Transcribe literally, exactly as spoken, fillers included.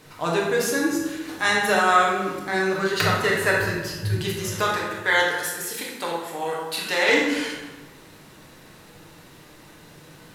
other persons, and, um, and Roger Chartier accepted to give this talk and prepared a specific talk for today.